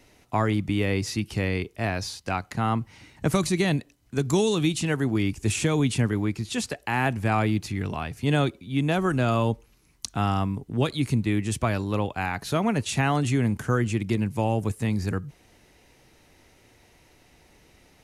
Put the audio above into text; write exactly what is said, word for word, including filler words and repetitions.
R E B A C K S dot com. And folks, again, the goal of each and every week, the show each and every week, is just to add value to your life. You know, you never know um, what you can do just by a little act. So I want to challenge you and encourage you to get involved with things that are